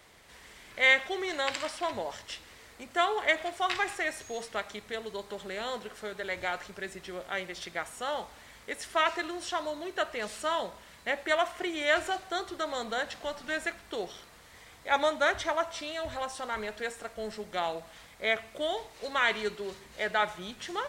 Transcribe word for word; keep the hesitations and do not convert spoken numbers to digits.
é, culminando na sua morte. Então, é, conforme vai ser exposto aqui pelo doutor Leandro, que foi o delegado que presidiu a investigação, esse fato ele nos chamou muita atenção, né, pela frieza tanto da mandante quanto do executor. A mandante ela tinha um relacionamento extraconjugal é, com o marido é, da vítima,